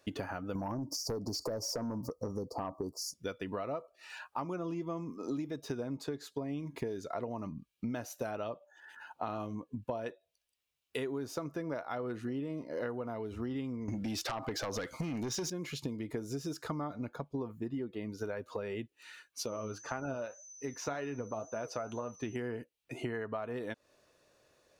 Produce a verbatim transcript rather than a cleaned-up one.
to have them on to discuss some of, of the topics that they brought up. I'm going to leave them, leave it to them to explain because I don't want to mess that up. Um, but it was something that I was reading, or when I was reading these topics, I was like, hmm, this is interesting because this has come out in a couple of video games that I played. So I was kind of excited about that. So I'd love to hear, hear about it. And